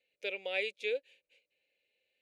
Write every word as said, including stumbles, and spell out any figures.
तरमाही च